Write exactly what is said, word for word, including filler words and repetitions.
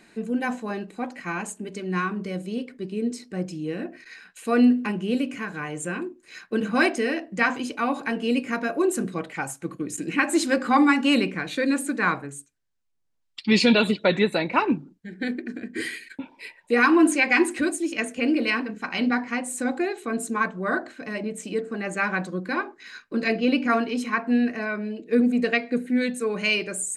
Einen wundervollen Podcast mit dem Namen Der Weg beginnt bei dir von Angelika Reiser. Und heute darf ich auch Angelika bei uns im Podcast begrüßen. Herzlich willkommen, Angelika. Schön, dass du da bist. Wie schön, dass ich bei dir sein kann. Wir haben uns ja ganz kürzlich erst kennengelernt im Vereinbarkeitszirkel von Smart Work, äh, initiiert von der Sarah Drücker. Und Angelika und ich hatten ähm, irgendwie direkt gefühlt so, hey, das